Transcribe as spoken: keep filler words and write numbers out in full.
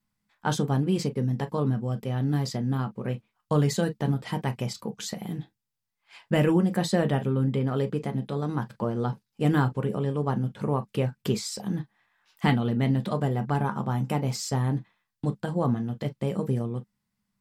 Asuvan viisikymmentäkolmevuotiaan naisen naapuri oli soittanut hätäkeskukseen. Veronika Söderlundin oli pitänyt olla matkoilla ja naapuri oli luvannut ruokkia kissan. Hän oli mennyt ovelle vara-avain kädessään, mutta huomannut, ettei ovi ollut